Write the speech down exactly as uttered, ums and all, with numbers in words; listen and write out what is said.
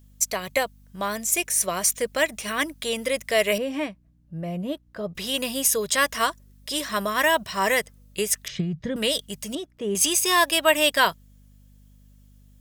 Startup मानसिक स्वास्थ्य पर ध्यान केंद्रित कर रहे हैं। मैंने कभी नहीं सोचा था कि हमारा भारत इस क्षेत्र में इतनी तेजी से आगे बढ़ेगा।